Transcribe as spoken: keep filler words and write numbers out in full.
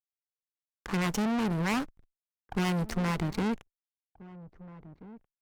강아지 한 마리와 고양이 두 마리를 고양이 두 마리를